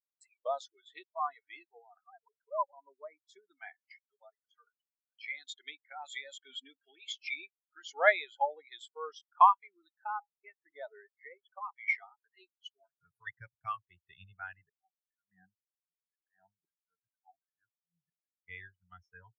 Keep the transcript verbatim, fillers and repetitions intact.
T-Bus was hit by a vehicle on Highway twelve on the way to the match. Nobody was hurt. A chance to meet Kosciuszko's new police chief. Chris Ray is holding his first coffee with a cop get-together at Jay's Coffee Shop at eight this morning. A free cup of coffee to anybody that wants to come in. Down to the Gators and myself.